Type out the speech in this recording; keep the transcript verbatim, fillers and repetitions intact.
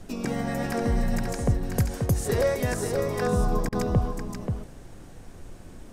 Yes, say yes, oh.